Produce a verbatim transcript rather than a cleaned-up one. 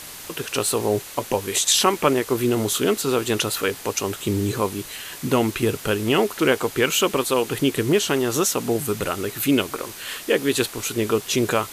Dotychczasową opowieść. Szampan jako wino musujące zawdzięcza swoje początki mnichowi Dom Pierre Perignon, który jako pierwszy opracował technikę mieszania ze sobą wybranych winogron. Jak wiecie z poprzedniego odcinka,